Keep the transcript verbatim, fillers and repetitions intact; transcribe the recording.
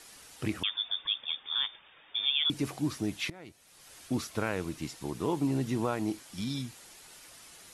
Прихватите вкусный чай, устраивайтесь поудобнее на диване и...